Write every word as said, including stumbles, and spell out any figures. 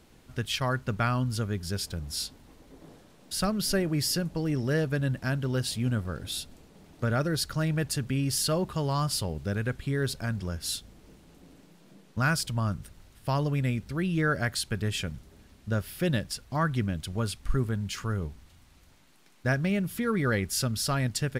that chart the bounds of existence. Some say we simply live in an endless universe, but others claim it to be so colossal that it appears endless. Last month, following a three-year expedition, the finite argument was proven true. That may infuriate some scientific